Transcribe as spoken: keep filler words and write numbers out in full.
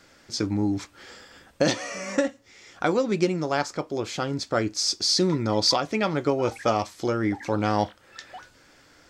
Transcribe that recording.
move. I will be getting the last couple of Shine Sprites soon, though, so I think I'm going to go with uh, Flurry for now.